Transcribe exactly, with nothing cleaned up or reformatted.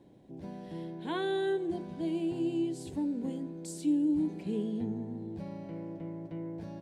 I'm the place from whence you came.